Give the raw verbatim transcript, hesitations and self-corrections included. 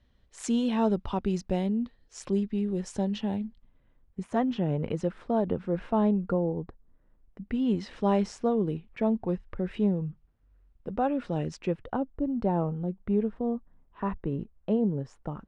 See how the poppies bend, sleepy with sunshine. The sunshine is a flood of refined gold. The bees fly slowly, drunk with perfume. The butterflies drift up and down like beautiful, happy, aimless thoughts.